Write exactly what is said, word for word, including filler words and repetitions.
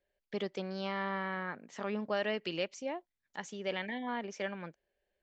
pero tenía, desarrolló un cuadro de epilepsia, así de la nada, le hicieron un montón.